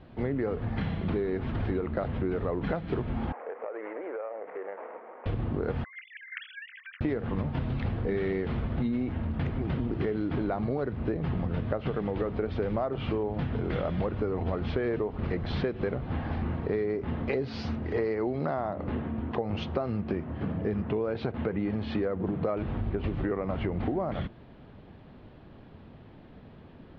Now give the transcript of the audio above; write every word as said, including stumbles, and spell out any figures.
familia de Fidel Castro y de Raúl Castro está dividida, tiene tierra, ¿no? Eh, y el, la muerte, como en el caso de remolcado el trece de marzo, la muerte de los balseros, etcétera, eh, es eh, una constante en toda esa experiencia brutal que sufrió la nación cubana.